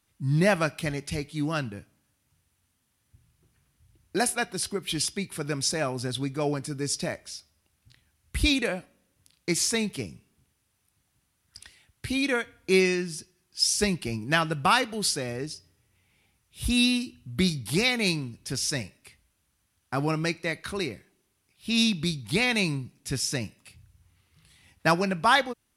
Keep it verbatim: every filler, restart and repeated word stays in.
never can it take you under. Let's let the scriptures speak for themselves as we go into this text. Peter is sinking. Peter is sinking. Now, the Bible says he beginning to sink. I want to make that clear. He beginning to sink. Now, when the Bible